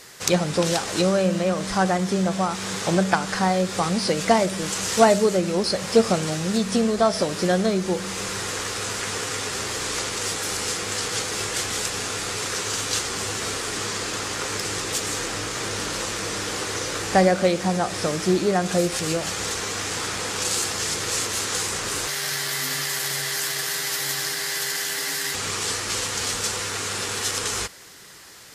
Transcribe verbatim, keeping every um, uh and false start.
也很重要，因为没有擦干净的话，我们打开防水盖子，外部的油水就很容易进入到手机的内部。大家可以看到，手机依然可以使用。